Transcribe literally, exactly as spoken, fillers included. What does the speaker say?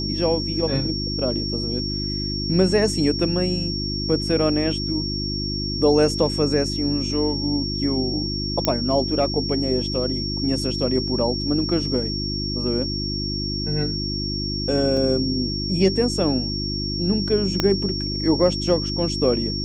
e já ouvi a opinião contrária, estás a ver? Mas é assim, eu também, para te ser honesto, The Last of Us é assim um jogo que eu, opa, eu na altura acompanhei a história e conheço a história por alto, mas nunca joguei, estás a ver? Uhum. Um, e atenção, nunca joguei porque eu gosto de jogos com história,